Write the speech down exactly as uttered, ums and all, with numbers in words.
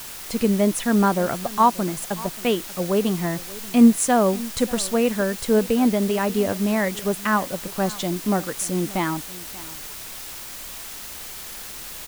to convince her mother of the awfulness of the fate awaiting her, and so to persuade her to abandon the idea of marriage was out of the question, Margaret soon found.